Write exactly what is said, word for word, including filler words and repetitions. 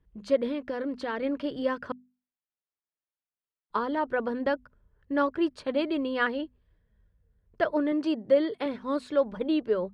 जॾहिं कर्मचारियुनि खे इहा ख़बर आला प्रबंधक नौकरी छॾे ॾिनी आहे, त उन्हनि जी दिलि ऐं हौसलो भॼी पियो।